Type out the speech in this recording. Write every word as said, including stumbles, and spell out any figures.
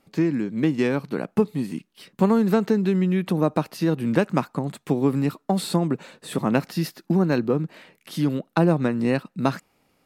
le meilleur de la pop musique. Pendant une vingtaine de minutes, on va partir d'une date marquante pour revenir ensemble sur un artiste ou un album qui ont à leur manière marqué